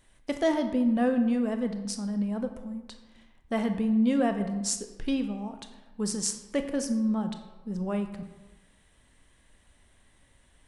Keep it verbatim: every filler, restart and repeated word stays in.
If there had been no new evidence on any other point, there had been new evidence that Pivart was as thick as mud with Wakem.